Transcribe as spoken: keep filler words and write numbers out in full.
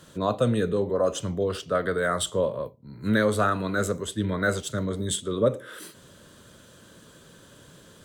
enotami je dolgoročno boljše, da ga dejansko ne vzamemo, ne zaposlimo, ne začnemo z njim sodelovati.